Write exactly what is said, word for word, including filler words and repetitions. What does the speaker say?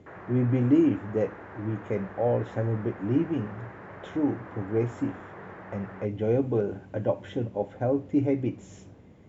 We believe that we can all celebrate living through progressive and enjoyable adoption of healthy habits